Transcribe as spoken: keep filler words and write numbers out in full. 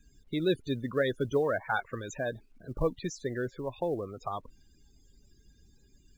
He lifted the grey fedora hat from his head and poked his finger through a hole in the top.